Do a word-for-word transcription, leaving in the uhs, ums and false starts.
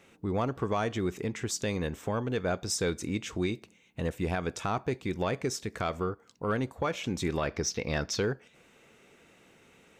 We want to provide you with interesting and informative episodes each week, and if you have a topic you'd like us to cover or any questions you'd like us to answer,